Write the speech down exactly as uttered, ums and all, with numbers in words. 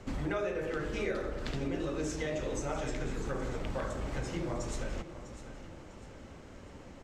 You know that if you're here in the middle of this schedule, it's not just because you're perfect on the parts, but because he wants to spend.